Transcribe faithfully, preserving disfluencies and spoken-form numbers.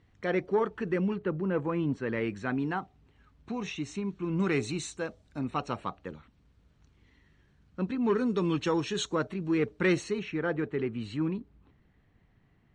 care cu oricât de multă bunăvoință le-a examina, pur și simplu nu rezistă în fața faptelor. În primul rând, domnul Ceaușescu atribuie presei și radioteleviziunii